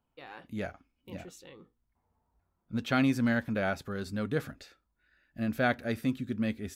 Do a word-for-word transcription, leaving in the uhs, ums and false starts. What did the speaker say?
Yeah. Yeah. Interesting. Yeah. And the Chinese American diaspora is no different. And in fact, I think you could make a